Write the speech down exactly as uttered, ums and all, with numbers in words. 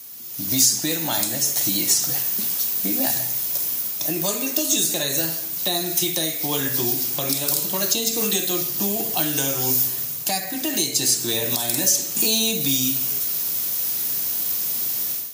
B square minus three ए square. ठीक आहे. आणि फॉर्म्युला तोच यूज करायचा. Tan theta equal to formula फक्त थोडा चेंज करून देतो. To under root capital H square minus A B